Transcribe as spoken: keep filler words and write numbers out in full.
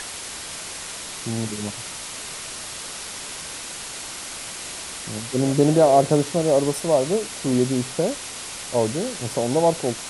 Hmm. Benim benim bir arkadaşımın bir arabası vardı. Q yedi işte. Audi. Mesela onda var koltuk.